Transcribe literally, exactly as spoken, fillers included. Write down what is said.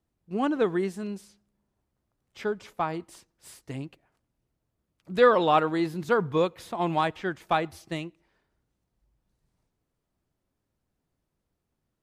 one of the reasons church fights stink, there are a lot of reasons. There are books on why church fights stink.